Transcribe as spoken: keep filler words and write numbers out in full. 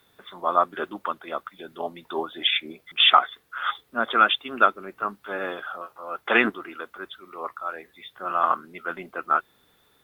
sunt valabile după întâi aprilie două mii douăzeci și șase. În același timp, dacă ne uităm pe uh, trendurile prețurilor care există la nivel internațional,